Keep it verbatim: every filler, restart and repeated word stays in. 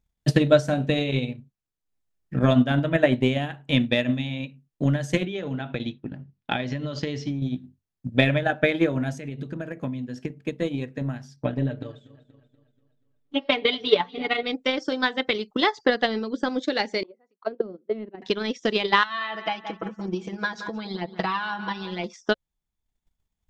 Estoy bastante rondándome la idea en verme una serie o una película. A veces no sé si verme la peli o una serie. ¿Tú qué me recomiendas? ¿Qué, qué te divierte más? ¿Cuál de las dos? Depende del día. Generalmente soy más de películas, pero también me gustan mucho las series. Así cuando de verdad quiero una historia larga y que profundicen más como en la trama y en la historia.